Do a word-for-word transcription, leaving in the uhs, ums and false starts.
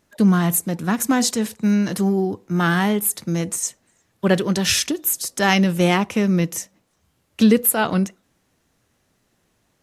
Du malst mit Wachsmalstiften, du malst mit oder du unterstützt deine Werke mit Glitzer und